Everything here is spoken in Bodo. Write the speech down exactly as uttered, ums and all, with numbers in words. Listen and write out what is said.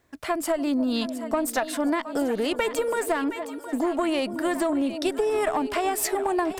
थानसालिनि कनस्ट्राक्शना ओरैबायदि मोजां, गुबैयै गोजौनि गिदिर अन्थाइया सोमोनांथाव।